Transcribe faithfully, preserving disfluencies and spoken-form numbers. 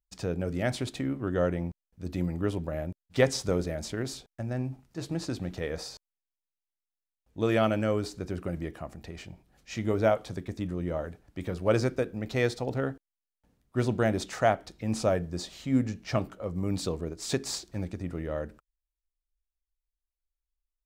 to know the answers to regarding the demon Griselbrand, gets those answers, and then dismisses Micaius. Liliana knows that there's going to be a confrontation. She goes out to the cathedral yard, because what is it that Micaius told her? Griselbrand is trapped inside this huge chunk of moonsilver that sits in the cathedral yard.